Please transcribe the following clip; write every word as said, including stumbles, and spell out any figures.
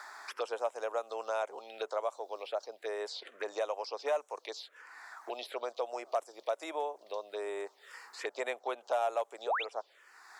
Esto se está celebrando una reunión de trabajo con los agentes del diálogo social porque es un instrumento muy participativo donde se tiene en cuenta la opinión de los agentes.